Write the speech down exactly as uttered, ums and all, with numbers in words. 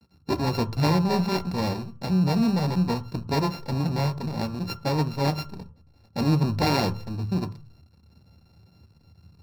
It was a terribly hot day, and many men in both the British and the American armies fell exhausted, and even died from the heat.